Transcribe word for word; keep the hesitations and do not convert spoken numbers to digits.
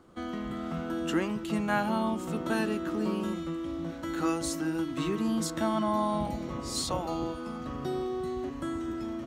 Drinking alphabetically, 'cause the beauty's gone all sour.